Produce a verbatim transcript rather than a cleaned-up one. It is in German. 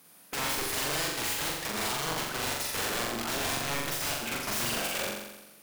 Das ist relativ strikt gemacht und alles Datenschutz sicherstellen.